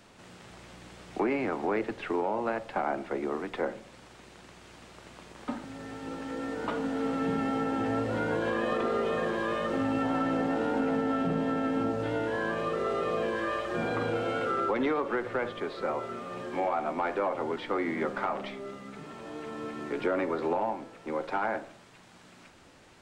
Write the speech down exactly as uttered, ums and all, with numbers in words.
We have waited through all that time for your return. When you have refreshed yourself, Moana, my daughter, will show you your couch. Your journey was long. You were tired.